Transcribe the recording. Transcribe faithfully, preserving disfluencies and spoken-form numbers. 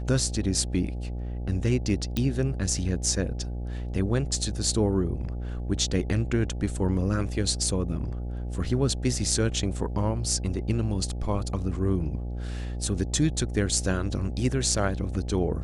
Thus did he speak, and they did even as he had said. They went to the storeroom, which they entered before Melanthius saw them, for he was busy searching for arms in the innermost part of the room. So the two took their stand on either side of the door,